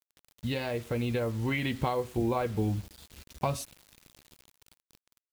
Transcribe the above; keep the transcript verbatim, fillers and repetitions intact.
Yeah, if I need a really powerful light bulb, I'll